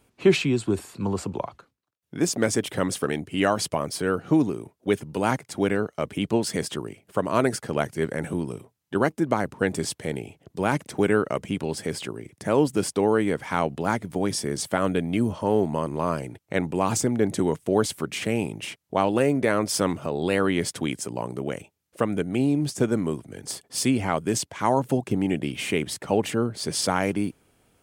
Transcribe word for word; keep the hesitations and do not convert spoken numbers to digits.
Here she is with Melissa Block. This message comes from N P R sponsor Hulu with Black Twitter, A People's History from Onyx Collective and Hulu. Directed by Prentice Penny, Black Twitter, A People's History tells the story of how Black voices found a new home online and blossomed into a force for change while laying down some hilarious tweets along the way. From the memes to the movements, see how this powerful community shapes culture, society,